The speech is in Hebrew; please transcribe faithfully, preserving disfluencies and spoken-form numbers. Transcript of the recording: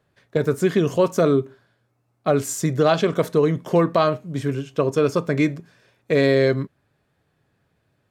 כי אתה צריך ללחוץ על, על סדרה של כפתורים כל פעם בשביל שאתה רוצה לעשות, נגיד,